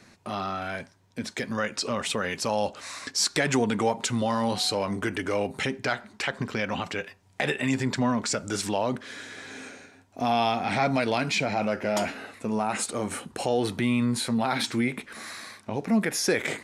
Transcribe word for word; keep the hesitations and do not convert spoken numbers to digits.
Uh, it's getting right. Oh, sorry. It's all scheduled to go up tomorrow, so I'm good to go. Technically, I don't have to edit anything tomorrow except this vlog. Uh, I had my lunch. I had like a, the last of Paul's beans from last week. I hope I don't get sick.